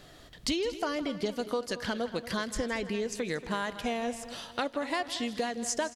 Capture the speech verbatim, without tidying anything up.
Do you find it difficult to come up with content ideas for your podcast? Or perhaps you've gotten stuck